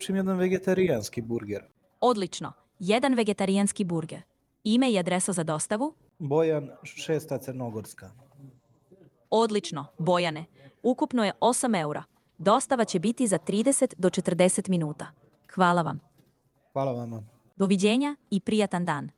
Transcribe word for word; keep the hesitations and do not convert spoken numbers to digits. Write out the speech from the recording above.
jedan vegetarijanski burger. Odlično. Jedan vegetarijanski burger. Ime i adresa za dostavu? Bojan, šesta Crnogorska. Odlično, Bojane. Ukupno je osam eura. Dostava će biti za trideset do četrdeset minuta. Hvala vam. Hvala vama. Doviđenja i prijatan dan.